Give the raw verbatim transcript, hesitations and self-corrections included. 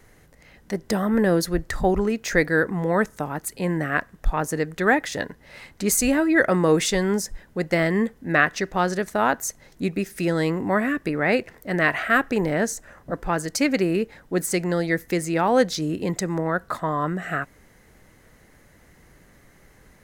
the dominoes would totally trigger more thoughts in that positive direction. Do you see how your emotions would then match your positive thoughts? You'd be feeling more happy, right? And that happiness or positivity would signal your physiology into more calm, happy.